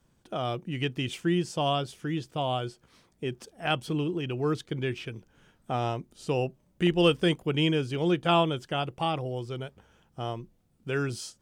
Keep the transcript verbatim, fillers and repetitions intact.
Uh, you get these freeze thaws, freeze thaws. It's absolutely the worst condition. Um, so people that think Wadena is the only town that's got potholes in it, um, there's